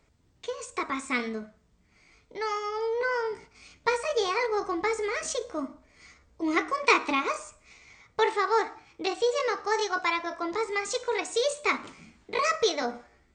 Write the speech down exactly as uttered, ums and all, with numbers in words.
¿Qué está pasando? Non, non, pásalle algo con compás máxico. Unha conta atrás? Por favor, decídeme o código para que o compás máxico resista. Rápido!